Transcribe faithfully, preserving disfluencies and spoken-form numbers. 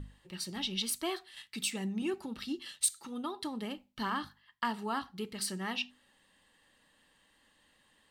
personnages et j'espère que tu as mieux compris ce qu'on entendait par avoir des personnages